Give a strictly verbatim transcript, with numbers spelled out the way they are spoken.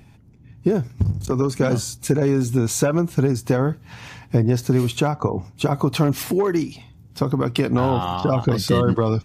Yeah. So those guys, yeah. Today is the seventh. Today's Derek. And yesterday was Jocko. Jocko turned forty. Talk about getting old. Oh, Jocko, sorry, brother.